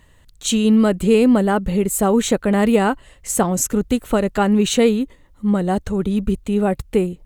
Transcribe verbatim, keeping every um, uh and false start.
चीनमध्ये मला भेडसावू शकणाऱ्या सांस्कृतिक फरकांविषयी मला थोडी भीती वाटते.